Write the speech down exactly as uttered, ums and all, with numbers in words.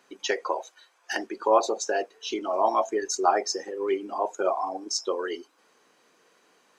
in Chekhov, and because of that she no longer feels like the heroine of her own story.